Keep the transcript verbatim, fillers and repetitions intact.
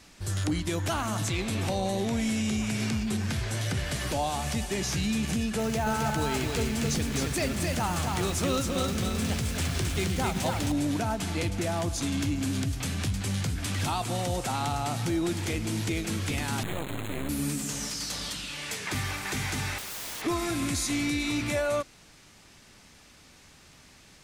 为着家情互慰，大日的四天阁也袂断，穿着战塔就出门，顶头有咱的标志，脚步踏开阮坚定行向前。阮是叫。